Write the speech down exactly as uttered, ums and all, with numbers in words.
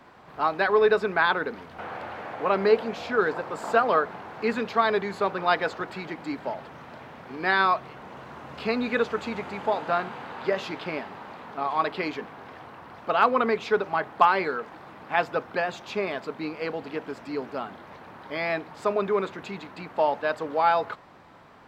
Uh, that really doesn't matter to me. What I'm making sure is that the seller isn't trying to do something like a strategic default. Now, can you get a strategic default done? Yes, you can, uh, on occasion. But I want to make sure that my buyer has the best chance of being able to get this deal done. And someone doing a strategic default, that's a wild card.